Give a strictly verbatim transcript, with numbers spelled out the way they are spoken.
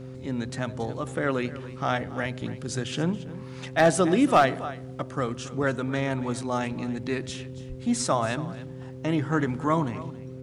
in the temple, a fairly high-ranking position. As the Levite approached where the man was lying in the ditch, he saw him, and he heard him groaning.